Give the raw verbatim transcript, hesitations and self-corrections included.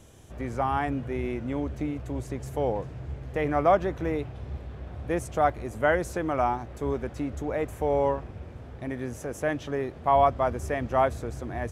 designed the new T two sixty-four. Technologically, this truck is very similar to the T two eighty-four, and it is essentially powered by the same drive system as